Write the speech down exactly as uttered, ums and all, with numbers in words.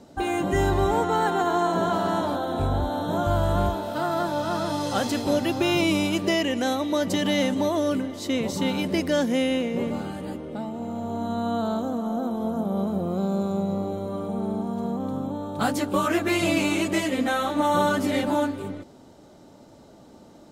আজ পড়বি ঈদের নামাজ রে মন শেষে ঈদগাহে, আজ পড়বি ঈদের নামাজ রে মন